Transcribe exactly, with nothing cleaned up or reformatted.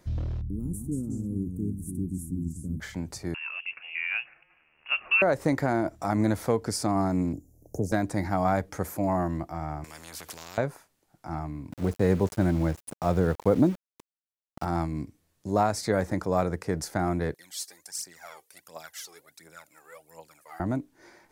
Last year I gave the students an introduction to... I think I, I'm going to focus on presenting how I perform uh, my music live um, with Ableton and with other equipment. Um, last year I think a lot of the kids found it interesting to see how people actually would do that in a real-world environment.